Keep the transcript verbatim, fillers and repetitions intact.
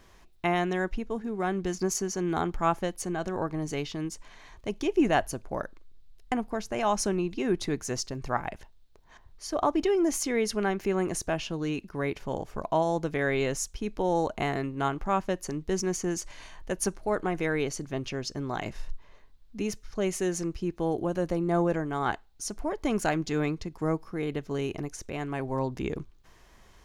And there are people who run businesses and nonprofits and other organizations that give you that support. And of course, they also need you to exist and thrive. So I'll be doing this series when I'm feeling especially grateful for all the various people and nonprofits and businesses that support my various adventures in life. These places and people, whether they know it or not, support things I'm doing to grow creatively and expand my worldview.